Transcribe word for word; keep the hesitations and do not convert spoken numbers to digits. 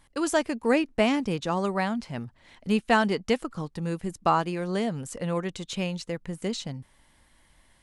It was like a great bandage all around him, and he found it difficult to move his body or limbs in order to change their position.